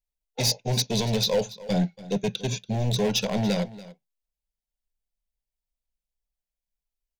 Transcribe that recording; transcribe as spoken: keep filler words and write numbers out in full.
ist uns besonders aufgefallen. Der betrifft nun solche Anlagen.